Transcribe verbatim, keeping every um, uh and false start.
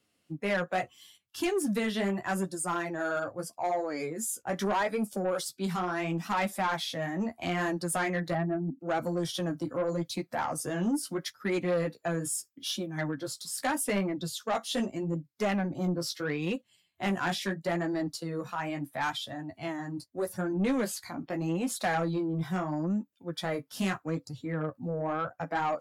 there. But Kim's vision as a designer was always a driving force behind high fashion and designer denim revolution of the early two thousands, which created, as she and I were just discussing, a disruption in the denim industry and ushered denim into high-end fashion. And with her newest company, Style Union Home, which I can't wait to hear more about